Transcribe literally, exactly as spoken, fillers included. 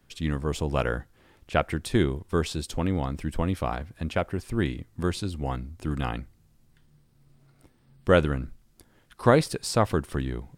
universal letter, chapter two, verses twenty-one through twenty-five, and chapter three, verses one through nine. Brethren, Christ suffered for you,